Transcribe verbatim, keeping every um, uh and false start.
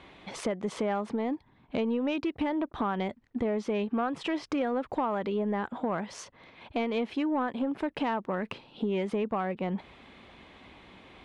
said the salesman, "and you may depend upon it, there's a monstrous deal of quality in that horse, and if you want him for cab work, he is a bargain."